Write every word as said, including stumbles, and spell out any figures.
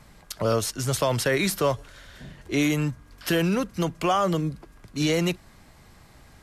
z naslovom Vse je isto. In trenutno v planu je nek